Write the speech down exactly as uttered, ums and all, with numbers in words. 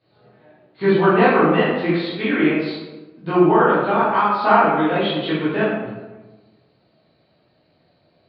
Because we're never meant to experience the Word of God outside of relationship with Him.